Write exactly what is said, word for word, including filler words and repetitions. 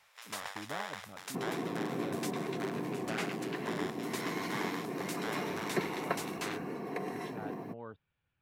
Not too bad. Not too bad. Chat more